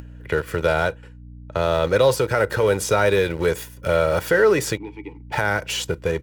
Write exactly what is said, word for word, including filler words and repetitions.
for that. Um, it also kind of coincided with uh, a fairly significant patch that they